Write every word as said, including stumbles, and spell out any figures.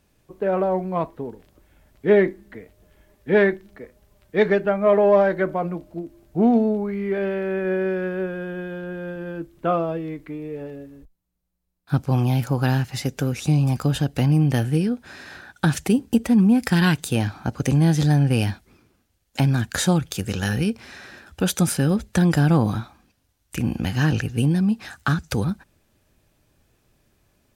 Täällä on katsonut. Eikä, eikä, eikä tämän aloa eikä pannu kuin huijee taikee. Από μια ηχογράφηση του χίλια εννιακόσια πενήντα δύο, αυτή ήταν μια καράκια από τη Νέα Ζηλανδία. Ένα ξόρκι δηλαδή προς τον θεό Ταγκαρόα, την μεγάλη δύναμη Άτουα,